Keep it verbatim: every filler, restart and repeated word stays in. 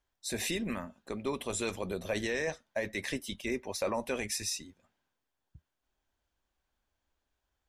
Ce film, comme d'autres œuvres de Dreyer, a été critiqué pour sa lenteur excessive.